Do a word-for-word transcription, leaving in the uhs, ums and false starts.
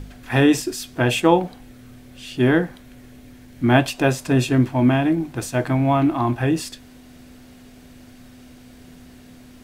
Paste special here. Match destination formatting, the second one on paste.